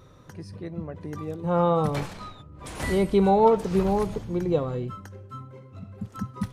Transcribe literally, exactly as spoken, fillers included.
Skin material. हाँ एक emote विमोट मिल गया भाई।